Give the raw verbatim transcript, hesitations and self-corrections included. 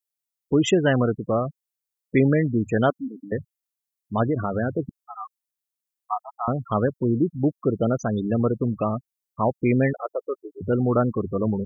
पयशे जाय मरे तुका? पेमेंट दिवचे नात न्ही? मागीर हांवें आतां कितें करां? म्हाका सांग, हांवें पयलींच बूक करतना सांगिल्लें मरे तुमकां, हांव पेमेंट आतां तो डिजिटल मोडान करतलों म्हुणून.